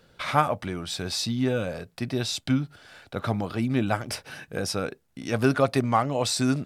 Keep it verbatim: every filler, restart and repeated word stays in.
har oplevelse siger, at det der spyd, der kommer rimelig langt. Altså, jeg ved godt, det er mange år siden,